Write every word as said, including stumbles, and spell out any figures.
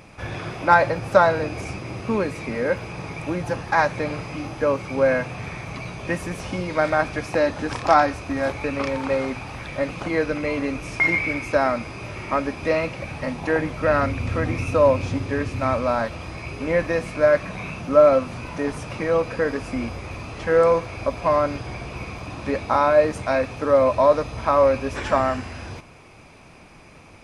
Night and silence, who is here? Weeds of Athens he doth wear. This is he, my master said, despised the Athenian maid, and hear the maiden's sleeping sound. On the dank and dirty ground, pretty soul, she durst not lie. Near this lack love, this kill courtesy, churl upon the eyes I throw, all the power this charm